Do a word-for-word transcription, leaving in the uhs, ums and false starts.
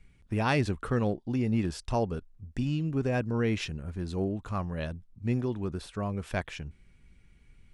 The eyes of Colonel Leonidas Talbot beamed with admiration of his old comrade, mingled with a strong affection.